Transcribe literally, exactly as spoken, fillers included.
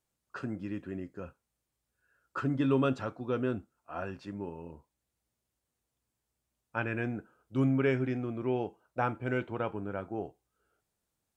큰 길이 되니까. 큰 길로만 자꾸 가면 알지 뭐. 아내는 눈물에 흐린 눈으로 남편을 돌아보느라고